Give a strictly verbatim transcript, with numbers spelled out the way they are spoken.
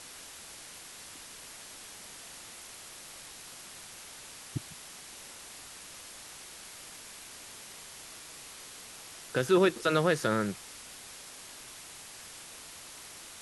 可是会真的会省很